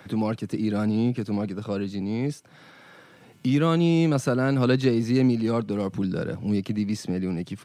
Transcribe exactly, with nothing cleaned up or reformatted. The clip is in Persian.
تو مارکت ایرانی که تو مارکت خارجی نیست. ایرانی مثلا حالا جایزه میلیارد دلار پول داره، اون یکی دویست میلیون، یکی